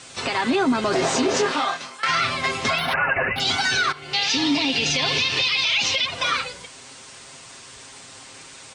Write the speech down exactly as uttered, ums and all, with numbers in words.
から目を守る新手法。信頼でしょ。